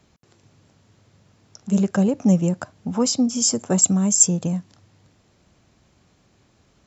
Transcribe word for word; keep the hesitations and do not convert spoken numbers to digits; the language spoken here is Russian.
великолепный век восемьдесят восьмая серия